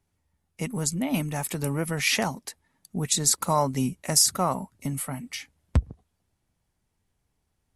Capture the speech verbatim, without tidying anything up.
It was named after the river Scheldt, which is called the Escaut in French.